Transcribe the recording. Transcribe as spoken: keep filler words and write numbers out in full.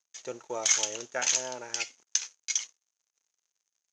จนกว่าหอยมันจะอ้านะครับ